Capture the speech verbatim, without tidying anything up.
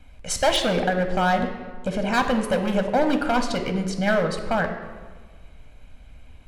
"Especially," I replied, "if it happens that we have only crossed it in its narrowest part."